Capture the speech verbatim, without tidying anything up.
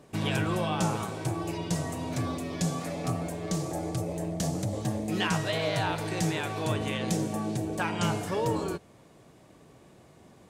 Y allora la vea que me acoge tan azul.